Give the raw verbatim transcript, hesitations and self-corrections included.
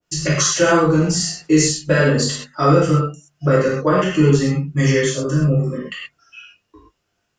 Extravagance is balanced, however, by the quiet closing measures of the movement.